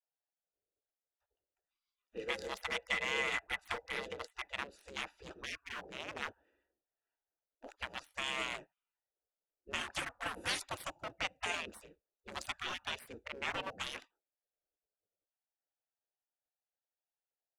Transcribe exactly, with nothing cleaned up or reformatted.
E você vai querer passar o período, você está querendo se afirmar para alguém, né? Porque você não tinha previsto a sua competência e você coloca isso em primeiro lugar.